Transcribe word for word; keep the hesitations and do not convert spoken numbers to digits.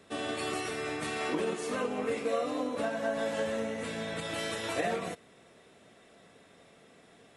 will slowly go by. And